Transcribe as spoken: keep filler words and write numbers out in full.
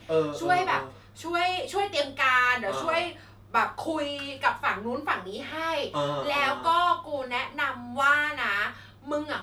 ช่วยแบบช่วยช่วยเตรียมการเดี๋ยวช่วยแบบคุยกับฝั่งนู้นฝั่งนี้ให้แล้วก็กูแนะนำว่านะมึงอ่ะ